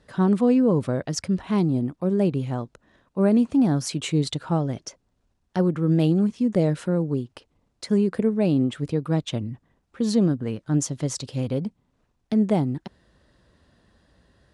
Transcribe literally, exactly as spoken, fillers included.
convoy you over as companion or lady help, or anything else you choose to call it. I would remain with you there for a week, till you could arrange with your Gretchen, presumably unsophisticated, and then